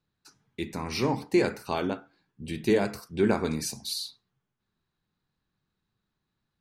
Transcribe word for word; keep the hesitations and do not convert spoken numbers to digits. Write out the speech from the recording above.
est un genre théâtral du théâtre de la Renaissance.